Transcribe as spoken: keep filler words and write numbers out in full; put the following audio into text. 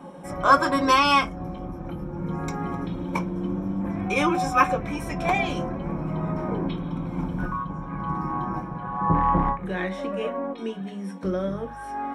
Other than that, it was just like a piece of cake. Guys, she gave me these gloves